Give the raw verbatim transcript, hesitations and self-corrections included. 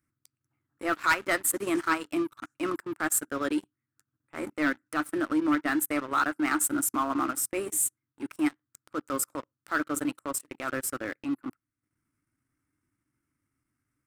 They have high density and high incompressibility. Okay, they're definitely more dense. They have a lot of mass in a small amount of space. You can't put those particles any closer together, so they're incompressible.